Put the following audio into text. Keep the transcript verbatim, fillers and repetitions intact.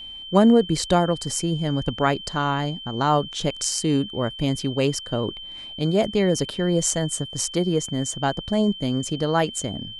One would be startled to see him with a bright tie, a loud checked suit, or a fancy waistcoat, and yet there is a curious sense of fastidiousness about the plain things he delights in.